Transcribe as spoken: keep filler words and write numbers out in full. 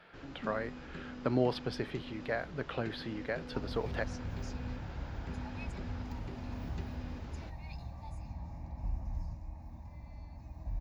right? The more specific you get, the closer you get to the sort of text.